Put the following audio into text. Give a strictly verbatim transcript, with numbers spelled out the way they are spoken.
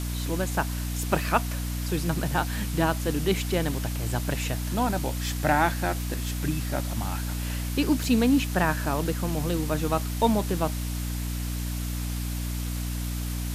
slovesa sprchat, což znamená dát se do deště nebo také zapršet. No nebo špráchat, tedy šplíchat a máchat. I u příjmení špráchal bychom mohli uvažovat o motivaci